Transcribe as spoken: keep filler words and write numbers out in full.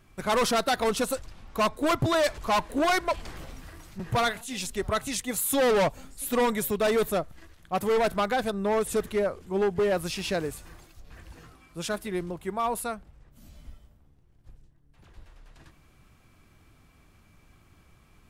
Хорошая атака, он сейчас... Какой плей... Какой... Практически, практически в соло Стронгисту удается отвоевать Магафин, но все-таки голубые защищались. Зашафтили Милки Мауса.